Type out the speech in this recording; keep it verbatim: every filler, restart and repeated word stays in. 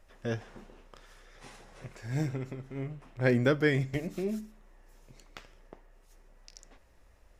É. Ainda bem.